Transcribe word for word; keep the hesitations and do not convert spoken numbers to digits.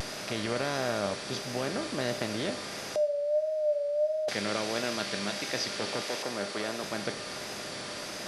que yo era pues bueno, me defendía, que no era buena en matemáticas, y poco a poco me fui dando cuenta